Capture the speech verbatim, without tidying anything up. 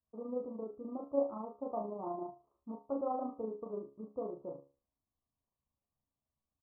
ഇടുന്നതിന്റെ പിന്നത്തെ ആഴ്ച തന്നെയാണ് മുപ്പതോളം ടേപ്പുകൾ വിറ്റഴിച്ചത്.